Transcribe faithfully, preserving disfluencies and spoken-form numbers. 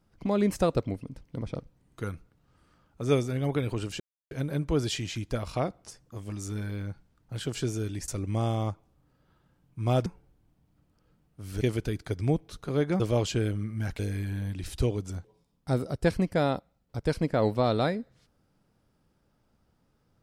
כמו ה-Lean Startup Movement, למשל. כן. אז זהו, אז גם כן אני חושב שאין אין פה איזושהי שיטה אחת, אבל זה, אני חושב שזה לסלמה מד ועקב ההתקדמות כרגע, דבר שמעקב לפתור את זה. אז הטכניקה, הטכניקה האהובה עליי,